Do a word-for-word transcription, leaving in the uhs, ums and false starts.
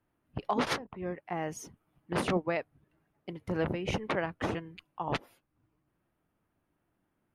He also appeared as Mister Webb in a television production of